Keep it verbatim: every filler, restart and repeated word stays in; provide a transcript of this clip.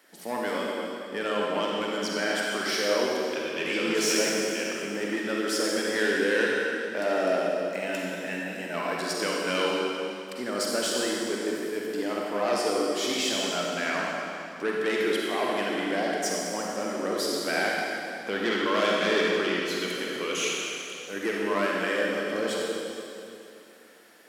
Formula, you know, one women's match per show, and maybe a segment, yeah. maybe another segment here or there, uh, and and you know, I just don't know, you know, especially with if, if Deonna Purrazzo, she's showing up now. Britt Baker's probably going to be back at some point. Thunder Rosa's back. They're giving Mariah May a pretty significant push. They're giving Mariah May a push.